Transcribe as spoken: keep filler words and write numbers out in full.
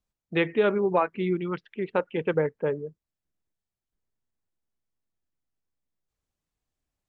देखते हैं अभी वो बाकी यूनिवर्स के साथ कैसे बैठता है ये।